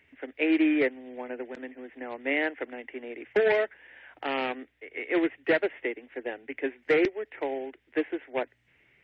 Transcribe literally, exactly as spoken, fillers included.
from eighty, and one of the women who is now a man from nineteen eighty-four. Um, it, it was devastating for them because they were told this is what